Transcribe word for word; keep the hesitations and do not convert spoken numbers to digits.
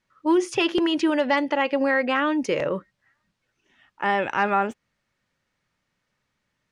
Who's taking me to an event that I can wear a gown to? I'm, I'm honestly